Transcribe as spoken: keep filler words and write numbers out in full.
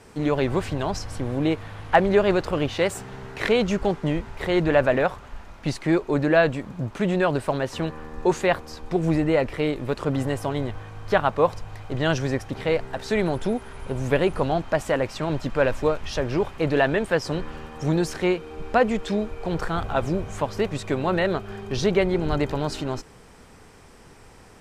améliorer vos finances, si vous voulez améliorer votre richesse, créer du contenu, créer de la valeur, puisque au-delà de plus d'une heure de formation offerte pour vous aider à créer votre business en ligne qui rapporte, eh bien, je vous expliquerai absolument tout et vous verrez comment passer à l'action un petit peu à la fois chaque jour. Et de la même façon, vous ne serez pas du tout contraint à vous forcer, puisque moi-même, j'ai gagné mon indépendance financière